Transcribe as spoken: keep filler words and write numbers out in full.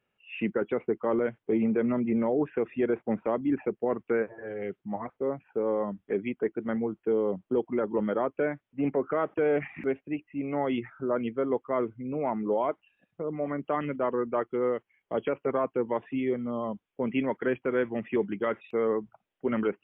și pe această cale îi îndemnăm din nou să fie responsabili, să poarte mască, să evite cât mai mult locurile aglomerate. Din păcate, restricții noi la nivel local nu am luat momentan, dar dacă această rată va fi în continuă creștere, vom fi obligați să punem restricții.